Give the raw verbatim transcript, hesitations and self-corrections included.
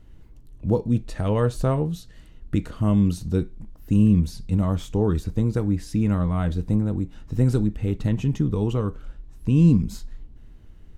What we tell ourselves becomes the themes in our stories, the things that we see in our lives, the thing that we, the things that we pay attention to. Those are themes